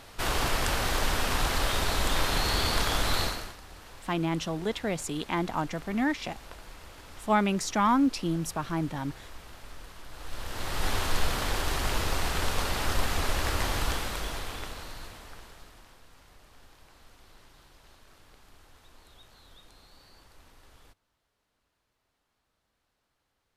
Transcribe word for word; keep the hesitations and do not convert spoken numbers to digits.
financial literacy and entrepreneurship, forming strong teams behind them,